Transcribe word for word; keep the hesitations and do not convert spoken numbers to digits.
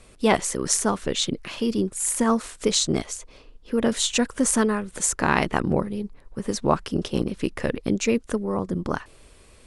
Yes, it was selfish, and hating selfishness, he would have struck the sun out of the sky that morning with his walking cane if he could, and draped the world in black.